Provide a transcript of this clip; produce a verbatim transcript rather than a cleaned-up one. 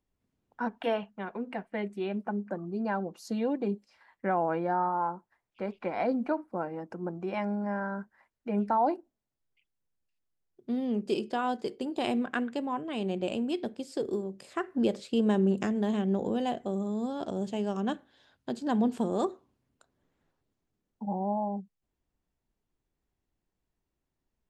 Ok, ngồi uống cà phê chị em tâm tình với nhau một xíu đi. Rồi ờ, kể kể một chút rồi tụi mình đi ăn ờ, đi ăn tối. Ừ, chị cho chị tính cho em ăn cái món này này để em biết được cái sự khác biệt khi mà mình ăn ở Hà Nội với lại ở ở Sài Gòn á. Đó chính là món phở. Ồ,